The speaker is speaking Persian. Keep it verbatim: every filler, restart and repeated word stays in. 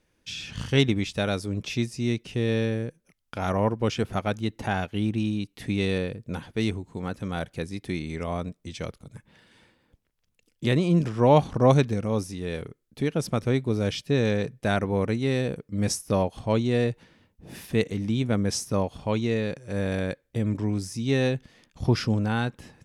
خیلی بیشتر از اون چیزیه که قرار باشه فقط یه تغییری توی نحوه حکومت مرکزی توی ایران ایجاد کنه. یعنی این راه راه درازیه. توی قسمت‌های گذشته درباره مصداق‌های فعلی و مصداق‌های امروزی خشونت